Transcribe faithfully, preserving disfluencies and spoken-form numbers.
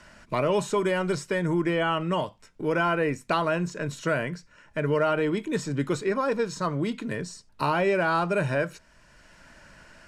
But also they understand who they are not. What are their talents and strengths, and what are their weaknesses? Because if I have some weakness, I rather have